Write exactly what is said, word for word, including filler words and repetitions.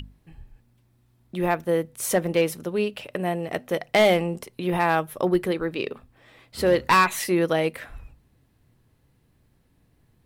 you have the seven days of the week, and then at the end, you have a weekly review. So it asks you, like,